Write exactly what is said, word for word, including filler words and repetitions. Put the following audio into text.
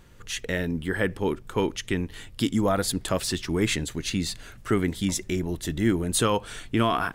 and your head coach can get you out of some tough situations, which he's proven he's able to do. And so, you know,